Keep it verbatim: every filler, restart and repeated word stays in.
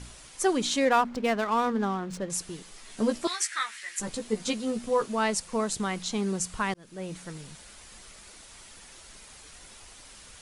So we sheered off together arm in arm, so to speak, and with fullest confidence I took the jigging port-wise course my chainless pilot laid for me.